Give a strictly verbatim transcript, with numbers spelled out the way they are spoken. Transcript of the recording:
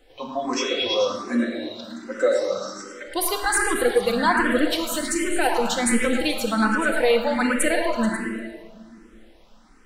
После просмотра губернатор вручил сертификаты участникам третьего набора краевого литературного.